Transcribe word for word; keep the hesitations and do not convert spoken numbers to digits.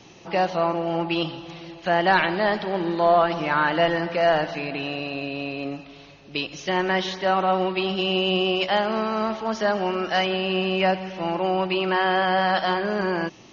كفروا به فلعنة الله على الكافرين بئس ما اشتروا به أنفسهم أن يكفروا بما أنزل